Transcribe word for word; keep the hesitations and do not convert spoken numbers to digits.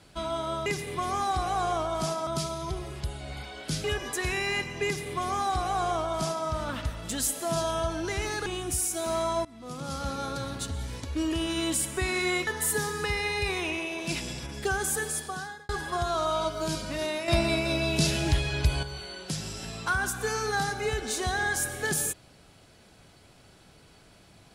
Before you did before, just a little so much. Please speak to me, 'cause in spite of all the pain, I still love you just the same.